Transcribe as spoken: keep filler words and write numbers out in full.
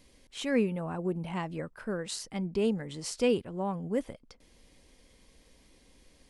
Sure you know I wouldn't have your curse and Damer's estate along with it."